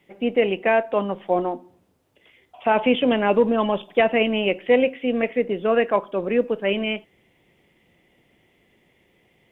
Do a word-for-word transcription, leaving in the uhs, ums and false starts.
τι τελικά τον φόνο. Θα αφήσουμε να δούμε όμως ποια θα είναι η εξέλιξη μέχρι τις δώδεκα Οκτωβρίου που θα είναι